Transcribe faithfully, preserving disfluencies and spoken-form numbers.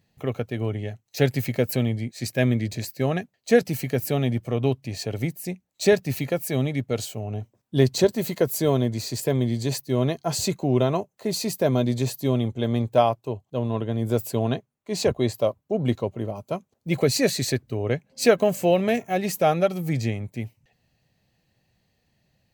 categorie: certificazioni di sistemi di gestione, certificazioni di prodotti e servizi, certificazioni di persone. Le certificazioni di sistemi di gestione assicurano che il sistema di gestione implementato da un'organizzazione, che sia questa pubblica o privata, di qualsiasi settore, sia conforme agli standard vigenti.